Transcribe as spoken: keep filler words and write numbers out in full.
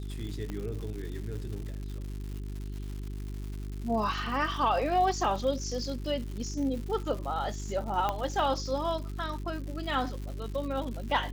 去一些游乐公园，有没有这种感受？我还好，因为我小时候其实对迪士尼不怎么喜欢，我小时候看灰姑娘什么的都没有什么感